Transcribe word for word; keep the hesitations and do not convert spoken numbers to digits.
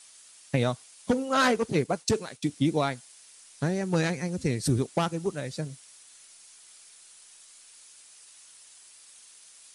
Thấy không? Không ai có thể bắt chước lại chữ ký của anh. Đấy, em mời anh anh có thể sử dụng qua cái bút này xem.